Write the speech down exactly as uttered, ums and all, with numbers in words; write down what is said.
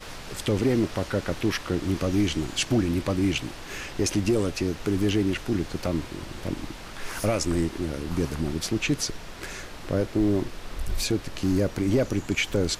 В то время, пока катушка неподвижна, шпуля неподвижна. Если делать при движении шпули, то там, там разные беды могут случиться. Поэтому все-таки я, я предпочитаю